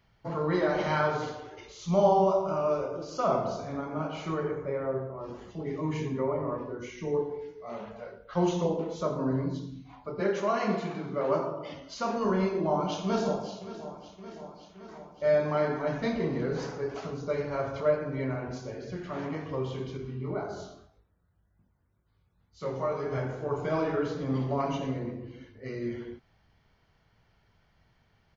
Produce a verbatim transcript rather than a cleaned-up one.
Korea has small uh, subs, and I'm not sure if they are, are fully ocean-going or if they're short uh, coastal submarines, but they're trying to develop submarine-launched missiles. And my, my thinking is that since they have threatened the United States, they're trying to get closer to the U S. So far, they've had four failures in launching a, a